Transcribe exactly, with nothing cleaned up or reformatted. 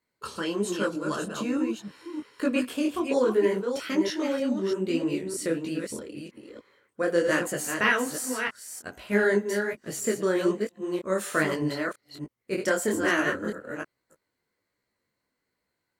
claims to have loved you could be capable of intentionally wounding you so deeply, whether that's a spouse, a parent, a sibling, or a friend. It doesn't matter.